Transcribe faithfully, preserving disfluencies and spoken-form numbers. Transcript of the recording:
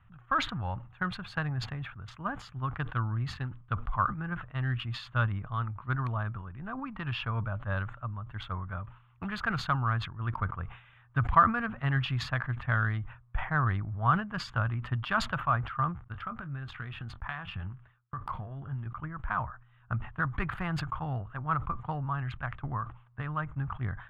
First of all, in terms of setting the stage for this, let's look at the recent Department of Energy study on grid reliability. Now, we did a show about that a month or so ago. I'm just going to summarize it really quickly. Department of Energy Secretary Perry wanted the study to justify Trump, the Trump administration's passion for coal and nuclear power. Um, they're big fans of coal. They want to put coal miners back to work. They like nuclear.